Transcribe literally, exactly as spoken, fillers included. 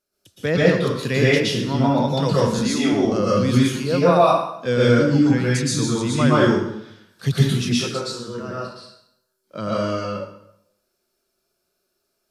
petog trećeg imamo kontraofenzivu blizu Kijeva i Ukrajinci zauzimaju, kaj to tiče, kako se zove grad?